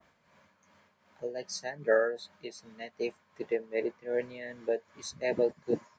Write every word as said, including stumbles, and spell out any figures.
Alexander is native to the Mediterranean but is able to